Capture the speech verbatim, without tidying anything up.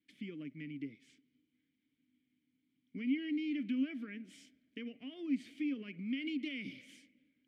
feel like many days. When you're in need of deliverance, they will always feel like many days.